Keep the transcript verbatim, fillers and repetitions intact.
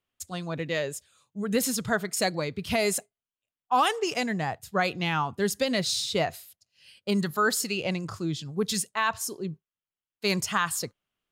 explain what it is. This is a perfect segue because on the internet right now, there's been a shift in diversity and inclusion, which is absolutely fantastic.